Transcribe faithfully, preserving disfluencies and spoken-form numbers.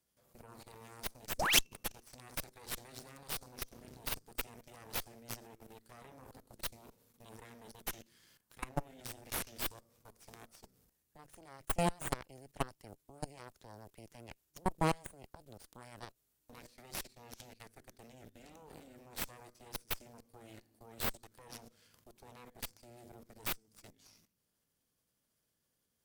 Promocionadas neste Националната сврзаност, само што видно се пациенти јават своим изравним лекарима како bismo на време, значи кrenuli i završili sa vakcinacijom. Vakcinacija za ili protiv uvijek je aktualno pitanje zbog bojazni od nuspojava. Znači većih moždanih efekata nije bilo i moj savjet jeste svima koji, koji su, da kažem, u toj najpozitivnoj grupi da se vakcinišu.